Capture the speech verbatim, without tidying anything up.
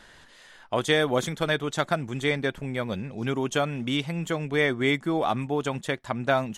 어제 워싱턴에 도착한 문재인 대통령은 오늘 오전 미 행정부의 외교 안보 정책 담당